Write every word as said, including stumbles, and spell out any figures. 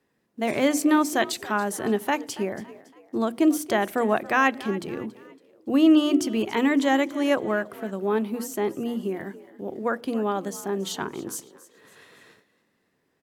There is no such cause and effect here. Look instead for what God can do. We need to be energetically at work for the one who sent me here, working while the sun shines.